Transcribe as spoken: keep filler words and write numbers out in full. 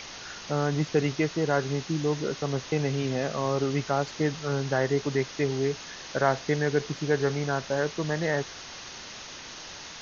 अ, जिस तरीके से राजनीति लोग समझते नहीं है और विकास के अ, दायरे को देखते हुए रास्ते में अगर किसी का जमीन आता है तो मैंने